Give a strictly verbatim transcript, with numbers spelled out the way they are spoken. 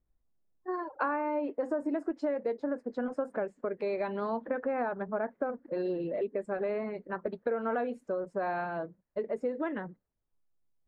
Ay, o sea, sí lo escuché, de hecho lo escuché en los Oscars, porque ganó creo que a mejor actor, el, el que sale en la película, pero no la he visto, o sea, es, es- sí es buena.